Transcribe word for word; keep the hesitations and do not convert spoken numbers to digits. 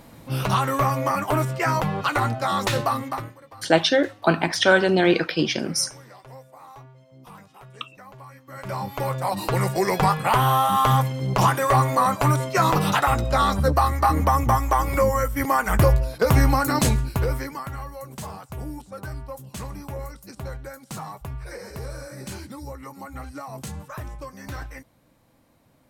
Fletcher on extraordinary occasions.